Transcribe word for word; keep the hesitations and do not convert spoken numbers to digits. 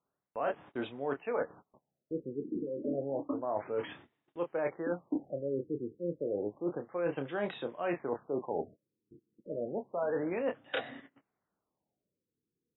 But there's more to it. This is a walk for a mile, folks. Look back here, and notice this is insulated. We can put in some drinks, some ice, it'll stay cold. And on this side of the unit,